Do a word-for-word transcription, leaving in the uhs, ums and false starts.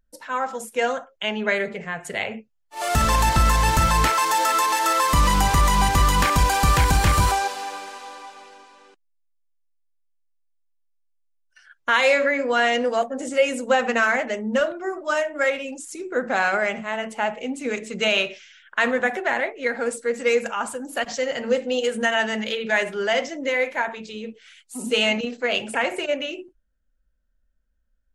powerful skill any writer can have today. Hi, everyone. Welcome to today's webinar, the number one writing superpower and how to tap into it today. I'm Rebecca Batter, your host for today's awesome session. And with me is none other than A D B I's legendary copy chief, Sandy Franks. Hi, Sandy.